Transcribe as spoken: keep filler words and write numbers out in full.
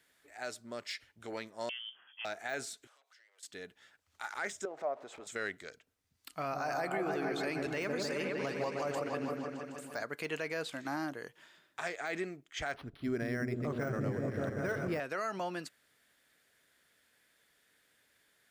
as much going on uh, as Hoop Dreams did, I, I still thought this was very good. Uh, I, I agree with what you're saying. Did they ever say like what parts would have been fabricated, I guess, or not? Or I, I didn't chat the Q and A or anything. Okay. I don't know. What there, yeah, there are moments.